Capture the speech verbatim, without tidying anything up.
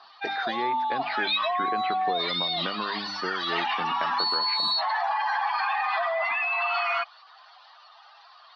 It creates interest through interplay among memory, variation, and progression.